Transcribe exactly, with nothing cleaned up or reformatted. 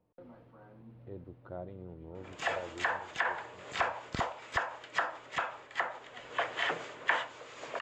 Educar em um novo paradigma.